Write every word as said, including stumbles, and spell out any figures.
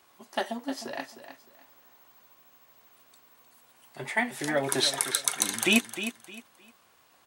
What the hell is that? I'm trying to figure out what this deep, deep, deep, deep.